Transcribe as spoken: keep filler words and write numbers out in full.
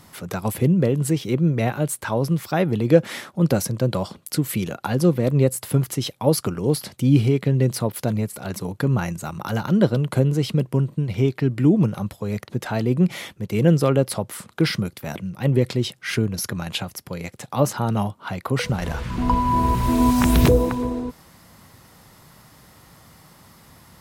Daraufhin melden sich eben mehr als tausend Freiwillige und das sind dann doch zu viele. Also werden jetzt fünfzig ausgelost. Die häkeln den Zopf dann jetzt also gemeinsam. Alle anderen können sich mit bunten Häkelblumen am Projekt beteiligen. Mit denen soll der Zopf geschmückt werden. Ein wirklich schönes Gemeinschaftsprojekt. Aus Hanau, Heiko Schneider.